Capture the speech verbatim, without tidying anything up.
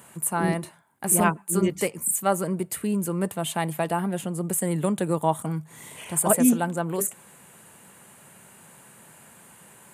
Zeit. Also ja, so, es war so in between, so mit wahrscheinlich, weil da haben wir schon so ein bisschen die Lunte gerochen, dass das oh, jetzt so langsam losgeht.